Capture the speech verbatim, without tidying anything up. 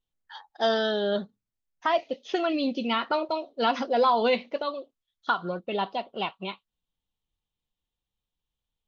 เออใช่ซึ่งมันมีจริงๆนะต้องต้องแล้วแล้วเราเว้ยก็ต้องขับรถไปรับจากแลบเนี้ย